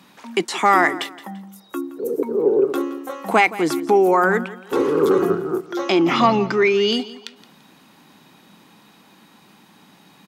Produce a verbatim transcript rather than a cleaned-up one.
It's hard. Quack was bored and hungry.